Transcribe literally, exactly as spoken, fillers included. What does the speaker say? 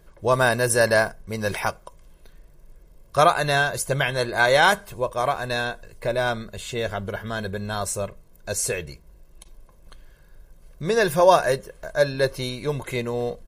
وما نزل من الحق. قرأنا استمعنا الآيات وقرأنا كلام الشيخ عبد الرحمن بن ناصر السعدي. من الفوائد التي يمكن